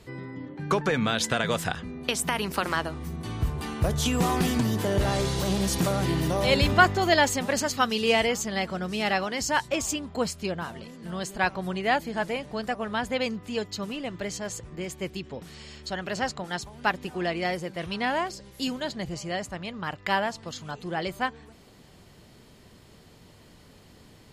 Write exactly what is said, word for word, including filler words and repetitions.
COPE más Zaragoza. Estar informado. El impacto de las empresas familiares en la economía aragonesa es incuestionable. Nuestra comunidad, fíjate, cuenta con más de veintiocho mil empresas de este tipo. Son empresas con unas particularidades determinadas y unas necesidades también marcadas por su naturaleza